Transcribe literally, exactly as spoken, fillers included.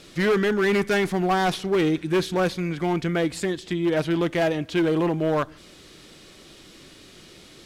If you remember anything from last week, this lesson is going to make sense to you as we look at it into a little more